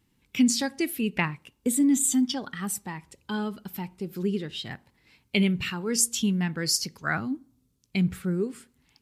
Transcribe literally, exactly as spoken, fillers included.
Constructive feedback is an essential aspect of effective leadership. It empowers team members to grow, improve,